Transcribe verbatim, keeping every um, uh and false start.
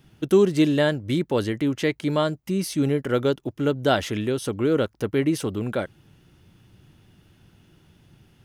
चिंतूर जिल्ल्यांत बी पोझिटिव्हचे किमान तीस युनिट रगत उपलब्ध आशिल्ल्यो सगळ्यो रक्तपेढी सोदून काड.